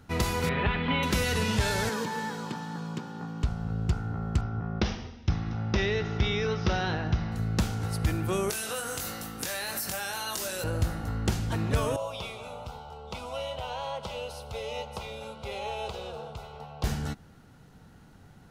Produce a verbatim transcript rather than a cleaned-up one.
and I can't get enough. It feels like it's been forever, that's how well I know you. You and I just fit together.